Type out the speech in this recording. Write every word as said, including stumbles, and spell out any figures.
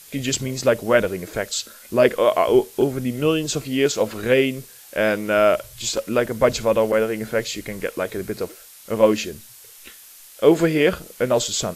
it just means like weathering effects, like uh, over the millions of years of rain and uh, just like a bunch of other weathering effects, you can get like a bit of erosion over here, and also sun.